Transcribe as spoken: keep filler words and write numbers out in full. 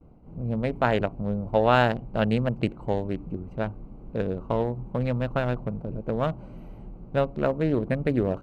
มึงยังไม่ไปหรอกมึง เพราะว่าตอนนี้มันติดโควิดอยู่ใช่ป่ะ เออเขาเขายังไม่ค่อยให้คนไปแล้ว แต่ว่าเราเราไปอยู่นั่นไปอยู่กับ